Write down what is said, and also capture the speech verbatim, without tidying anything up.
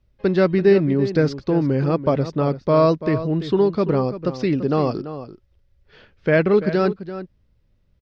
ਪੰਜਾਬੀ ਦੇ news desk ਤੋਂ ਮੈਂ ਹਾਂ ਪਾਰਸ ਨਾਗਪਾਲ ਤੇ ਹੁਣ ਸੁਣੋ ਖਬਰਾਂ ਤਫਸੀਲ ਦੇ ਨਾਲ। ਫੈਡਰਲ ਖਜ਼ਾਨਾ